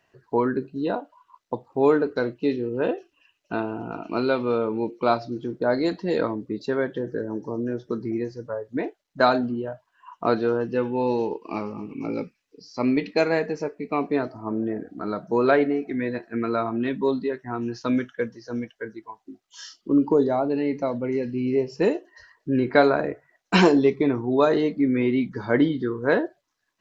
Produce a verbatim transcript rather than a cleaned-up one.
Fold किया और fold करके जो है अ, मतलब वो क्लास में चूंकि आगे थे और हम पीछे बैठे थे, हमको हमने उसको धीरे से बैग में डाल दिया। और जो है जब वो अ, मतलब सबमिट कर रहे थे सबकी कॉपियां, तो हमने मतलब बोला ही नहीं कि मेरे, मतलब हमने बोल दिया कि हमने सबमिट कर दी, सबमिट कर दी कॉपी। उनको याद नहीं था, बढ़िया धीरे से निकल आए। लेकिन हुआ ये कि मेरी घड़ी जो है